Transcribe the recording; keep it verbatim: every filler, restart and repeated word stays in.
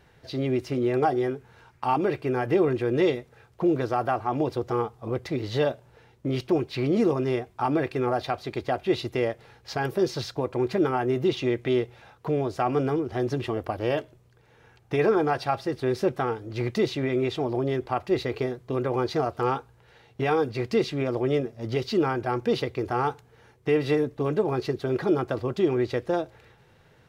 진입이 진행 아닌 아메리카나 대원전에 공개자다 하모조당 어트이제 니동 지니로네 아메리카나 잡식게 잡주시대 샌프란시스코 동천나니 디슈에피 공자문능 렌즘숑에 바래 대령나 잡식 준설당 지그티시웨니 송롱닌 파트셰케 돈도간 신라당 양 지그티시웨 롱닌 제치난 담페셰케다 대비진 돈도간 신 전칸나다 로티용위체다